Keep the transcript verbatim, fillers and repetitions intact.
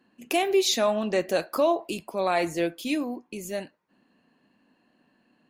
It can be shown that a co-equalizer Q is an